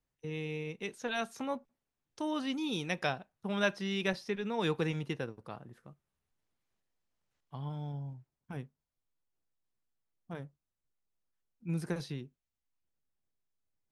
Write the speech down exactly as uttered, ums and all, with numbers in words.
えー、え、それはその当時になんか友達がしてるのを横で見てたとかですか？ああー、はい、はい。難しい。